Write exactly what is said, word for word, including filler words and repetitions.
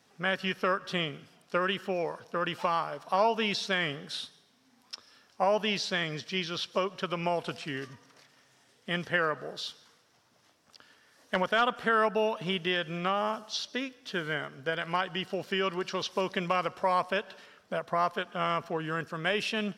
Matthew thirteen, thirty-four, thirty-five, all these things, all these things Jesus spoke to the multitude in parables. And without a parable, he did not speak to them, that it might be fulfilled, which was spoken by the prophet. That prophet, uh, for your information,